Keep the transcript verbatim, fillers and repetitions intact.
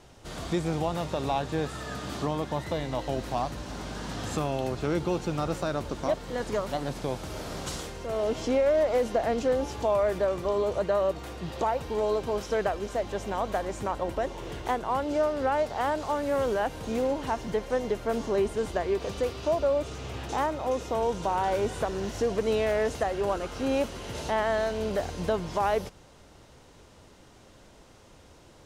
This is one of the largest roller coaster in the whole park. So, shall we go to another side of the park? Yep, let's go. Yep, let's go. So here is the entrance for the roller, the bike roller coaster that we said just now that is not open. And on your right and on your left, you have different different places that you can take photos and also buy some souvenirs that you want to keep. And the vibe